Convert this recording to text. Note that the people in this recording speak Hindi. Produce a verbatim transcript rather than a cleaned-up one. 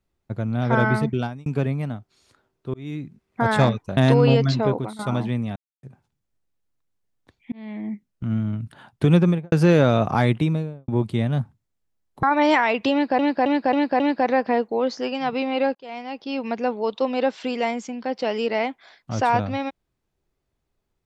करना है, अगर अभी से हाँ प्लानिंग करेंगे ना तो ये अच्छा हाँ, होता है, एंड तो ये मोमेंट अच्छा पे होगा, कुछ समझ हाँ। में नहीं आता। हम्म। हम्म। तूने तो मेरे ख्याल से आईटी में वो किया है ना। हाँ मैंने आईटी में कर में कर में कर में कर में कर रखा है कोर्स, लेकिन अभी मेरा क्या है ना कि मतलब वो तो मेरा फ्रीलांसिंग का चल ही रहा है, अच्छा। साथ में